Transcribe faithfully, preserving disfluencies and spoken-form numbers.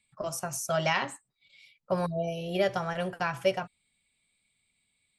cosas solas, como de ir a tomar un café,